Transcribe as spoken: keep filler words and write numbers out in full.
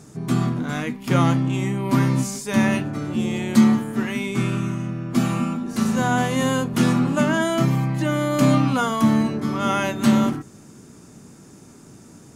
I caught you and set you free, 'cause I have been left alone by the